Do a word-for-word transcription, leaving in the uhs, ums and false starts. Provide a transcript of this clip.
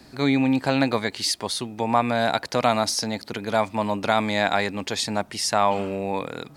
unikalnego w jakiś sposób, bo mamy aktora na scenie, który gra w monodramie, a jednocześnie napisał